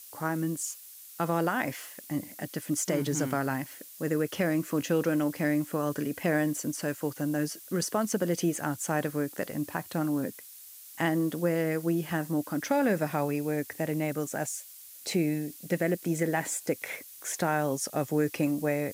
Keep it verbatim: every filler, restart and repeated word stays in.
requirements of our life at different stages mm-hmm. of our life, whether we're caring for children or caring for elderly parents and so forth, and those responsibilities outside of work that impact on work. And where we have more control over how we work, that enables us to develop these elastic styles of working where